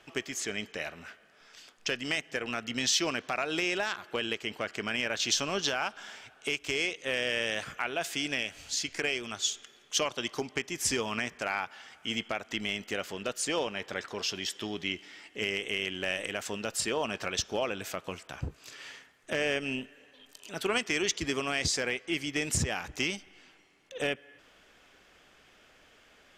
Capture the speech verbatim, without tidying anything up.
competizione interna, cioè di mettere una dimensione parallela a quelle che in qualche maniera ci sono già e che eh, alla fine si crei una sorta di competizione tra i dipartimenti e la fondazione, tra il corso di studi e, e, il, e la fondazione, tra le scuole e le facoltà. Ehm, naturalmente i rischi devono essere evidenziati, eh,